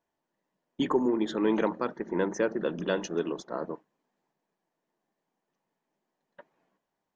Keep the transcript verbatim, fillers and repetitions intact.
I comuni sono in gran parte finanziati dal bilancio dello Stato.